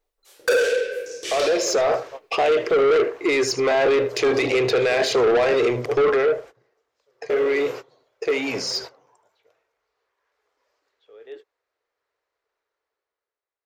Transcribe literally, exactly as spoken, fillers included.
Odessa Piper is married to the international wine importer Thierry Theis.